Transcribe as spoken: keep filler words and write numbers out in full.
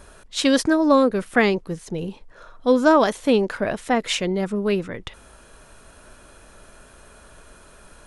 She was no longer frank with me, although I think her affection never wavered.